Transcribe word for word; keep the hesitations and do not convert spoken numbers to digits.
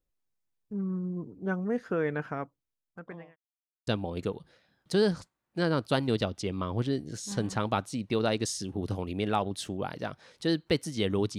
อืม，ยังไม่เคยนะครับมันเป็นยังไง在某一个就是那种钻牛角尖嘛，或是很常把自己丢在一个死胡同里面绕不出来，这样就是被自己的逻辑